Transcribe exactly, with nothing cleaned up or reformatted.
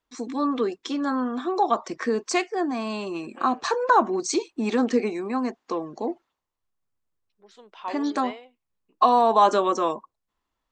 부분도 있기는 한 것 같아. 그 최근에 아 응. 판다 뭐지? 이름 되게 유명했던 거? 무슨 팬더 바운데? 어 맞아, 맞아.